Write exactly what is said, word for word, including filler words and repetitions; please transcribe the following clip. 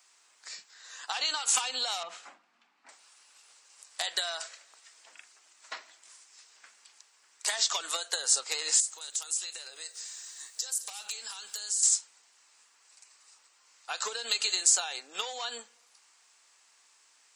I did not find love at the cash converters. Okay, just going to translate that a bit. Just bargain hunters. I couldn't make it inside. No one